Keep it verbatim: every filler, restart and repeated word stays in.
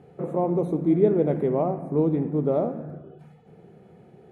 from the superior vena cava flows into the